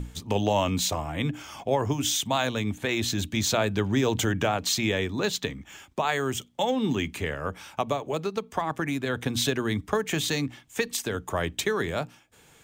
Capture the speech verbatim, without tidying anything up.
the lawn sign or whose smiling face is beside the Realtor dot c a listing. Buyers only care about whether the property they're considering purchasing fits their criteria.